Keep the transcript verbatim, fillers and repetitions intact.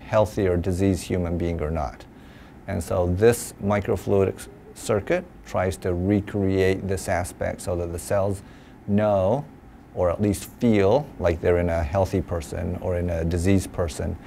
healthy or diseased human being or not. And so this microfluidic circuit tries to recreate this aspect so that the cells know, or at least feel, like they're in a healthy person or in a diseased person.